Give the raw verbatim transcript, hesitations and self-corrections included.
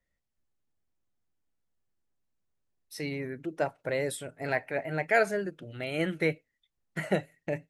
Sí, tú estás preso en la, ca- en la cárcel de tu mente.